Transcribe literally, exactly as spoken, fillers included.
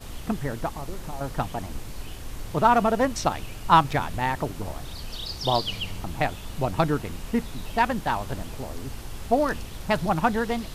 compared to other car companies. With Automotive Insight, I'm John McElroy. While G M has one hundred fifty-seven thousand employees, Ford has one hundred